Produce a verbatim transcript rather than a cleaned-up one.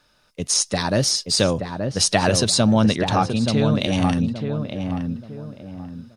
It's status. It's so status. the status so of someone that you're talking to, and, and, and, and